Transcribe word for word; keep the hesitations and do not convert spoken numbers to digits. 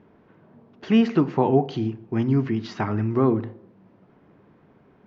Please look for Okey when you reach Sallim Road.